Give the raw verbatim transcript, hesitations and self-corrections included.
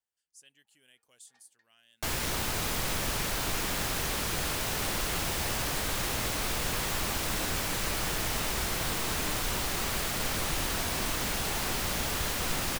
Send your Q and A questions to Ryan.